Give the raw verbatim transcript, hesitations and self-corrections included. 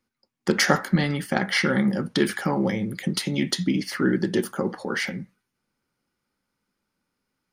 The truck manufacturing of Divco Wayne continued to be through the Divco portion.